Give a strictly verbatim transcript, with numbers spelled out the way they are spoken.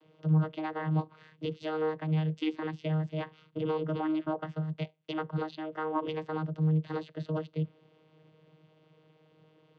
ともがけながらも、日常の中にある小さな幸せや疑問愚問にフォーカスを当て、今この瞬間を皆様と共に楽しく過ごしていく。